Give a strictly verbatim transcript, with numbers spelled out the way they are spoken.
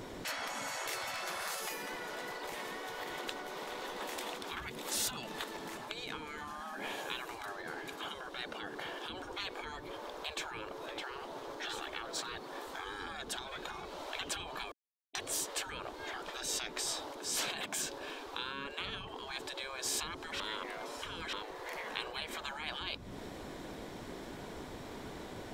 Alright, so we are, I don't know where we are, Humber Bay Park. Humber Bay Park in Toronto. In Toronto? Just like outside. Uh, Etobicoke. Like Etobicoke. It's Toronto. The six. The six. Uh, now all we have to do is set up our shop and wait for the right light.